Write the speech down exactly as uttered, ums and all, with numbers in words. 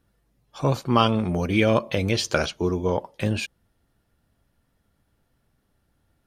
Hoffmann murió en Estrasburgo en su